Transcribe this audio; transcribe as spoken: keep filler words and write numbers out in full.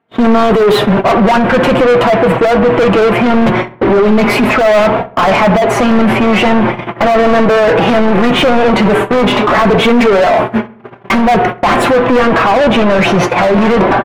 chemo. There's one particular type of drug that they gave him that really makes you throw up. I had that same infusion, and I remember him reaching into the fridge to grab a ginger ale. And like, that's what the oncology nurses tell you to